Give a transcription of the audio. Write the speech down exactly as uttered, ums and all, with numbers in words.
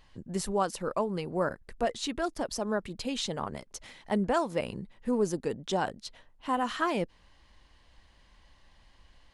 This was her only work, but she built up some reputation on it, and Belvane, who was a good judge, had a high